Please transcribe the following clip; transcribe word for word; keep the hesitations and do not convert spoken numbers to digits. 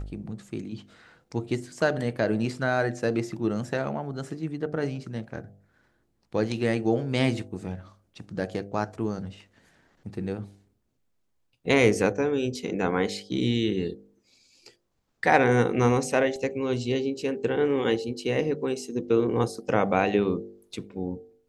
Fiquei muito feliz. Porque tu sabe, né, cara, o início na área de cibersegurança é uma mudança de vida pra gente, né, cara? Pode ganhar igual um médico, velho. Tipo, daqui a quatro anos. Entendeu? É, exatamente. Ainda mais que, cara, na, na nossa área de tecnologia, a gente entrando, a gente é reconhecido pelo nosso trabalho, tipo,